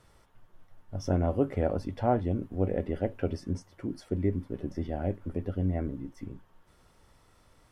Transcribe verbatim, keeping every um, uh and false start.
Nach seiner Rückkehr aus Italien wurde er Direktor des Instituts für Lebensmittelsicherheit und Veterinärmedizin.